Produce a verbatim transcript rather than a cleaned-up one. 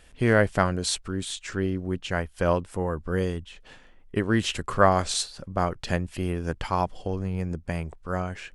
Here I found a spruce tree which I felled for a bridge. It reached across about ten feet of the top, holding in the bank brush.